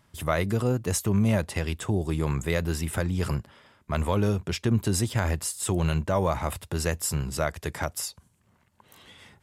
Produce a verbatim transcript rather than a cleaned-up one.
Ich weigere, desto mehr Territorium werde sie verlieren. Man wolle bestimmte Sicherheitszonen dauerhaft besetzen, sagte Katz.